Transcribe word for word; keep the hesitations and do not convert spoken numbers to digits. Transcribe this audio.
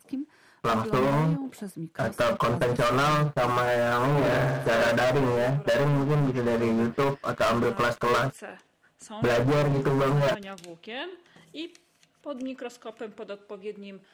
langsung atau konvensional sama yang ya secara daring ya. Daring mungkin bisa dari YouTube atau ambil kelas-kelas belajar gitu Bang ya. I pod mikroskopem pod odpowiednim